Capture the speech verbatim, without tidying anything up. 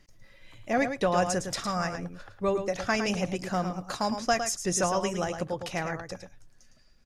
Eric Dodds of Time wrote that Jaime had become a complex, bizarrely likable character.